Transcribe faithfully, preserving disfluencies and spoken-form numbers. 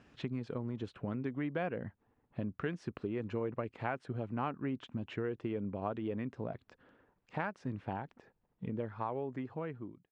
Hatching is only just one degree better, and principally enjoyed by cats who have not reached maturity in body and intellect. Cats, in fact, in their howldehoyhood.